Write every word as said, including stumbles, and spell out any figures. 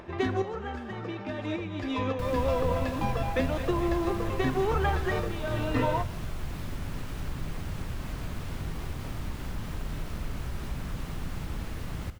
Te burlas de mi cariño, pero tú te burlas de mi amor.